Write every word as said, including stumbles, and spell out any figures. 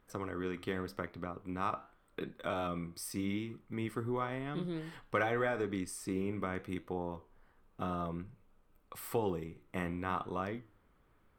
someone I really care and respect about not um, see me for who I am. Mm-hmm. But I'd rather be seen by people um, fully and not like